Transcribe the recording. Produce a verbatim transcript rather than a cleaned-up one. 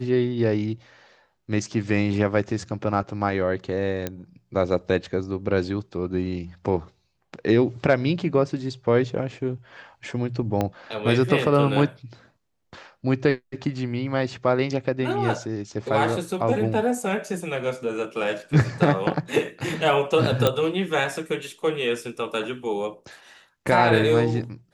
e aí mês que vem já vai ter esse campeonato maior que é das atléticas do Brasil todo. E, pô, eu, pra mim que gosto de esporte, eu acho, acho muito bom. É um Mas eu tô evento, falando muito, né? muito aqui de mim, mas, tipo, além de Não, academia, você você eu faz acho super algum. interessante esse negócio das atléticas e tal. É, um, to- é todo um universo que eu desconheço, então tá de boa. Cara, Cara, eu. imagina.